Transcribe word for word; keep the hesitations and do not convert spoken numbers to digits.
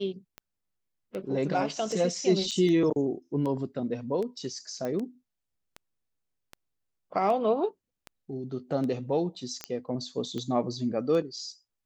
Eu curto Legal. bastante Você esses filmes. assistiu o novo Thunderbolts que saiu? Qual o novo? O do Thunderbolts, que é como se fosse os Novos Vingadores?